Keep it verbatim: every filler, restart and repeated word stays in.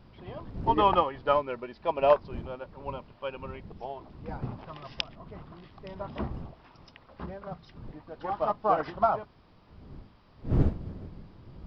See him? Well, no, no, he's down there, but he's coming out, so you don't have, won't have to fight him underneath the bone. Yeah, he's coming up front. Okay, so you stand up. Stand up. Walk up front. Come out.